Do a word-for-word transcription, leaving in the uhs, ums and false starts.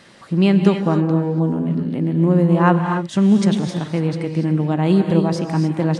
Cuando, bueno, en el, en el nueve de Av, son muchas las tragedias que tienen lugar ahí, pero básicamente las